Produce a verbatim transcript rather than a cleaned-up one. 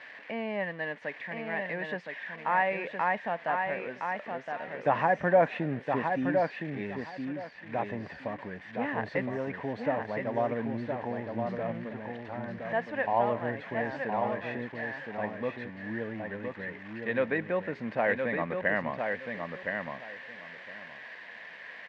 in, and then it's like turning around. It was just like turning I just, I thought that part was I thought that part the high production the high production fifties nothing to fuck with. Yeah, some really cool stuff, like a lot of the musicals, like a lot of the musicals. That's what it Oliver Twist and all that shit. Like looks really really great. You know, they built this entire thing on the Paramount. Entire thing on the Paramount.